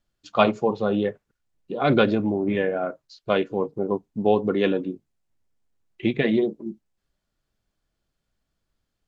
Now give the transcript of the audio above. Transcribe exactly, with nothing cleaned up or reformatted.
Sky force आई है। क्या गजब मूवी है यार, स्काई फोर्स मेरे को बहुत बढ़िया लगी। ठीक है ये।